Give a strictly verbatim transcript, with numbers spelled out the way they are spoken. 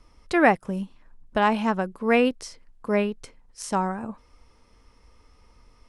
Directly, but I have a great, great sorrow.